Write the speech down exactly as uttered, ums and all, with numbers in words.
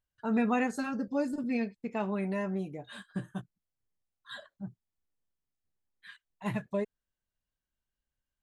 A memória só depois do vinho que fica ruim, né, amiga? É, pois